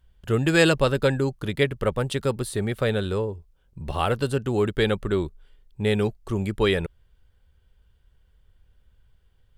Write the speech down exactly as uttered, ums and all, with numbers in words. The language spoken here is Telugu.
రెండువేల పదకొండు క్రికెట్ ప్రపంచకప్ సెమీఫైనల్లో భారత జట్టు ఓడిపోయినప్పుడు నేను కృంగిపోయాను.